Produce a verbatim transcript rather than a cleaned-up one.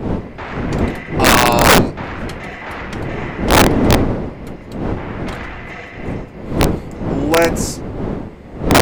Um, let's